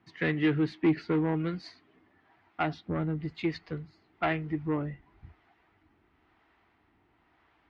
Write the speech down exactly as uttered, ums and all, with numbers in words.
"Stranger who speaks of omens?" asked one of the chieftains, eyeing the boy.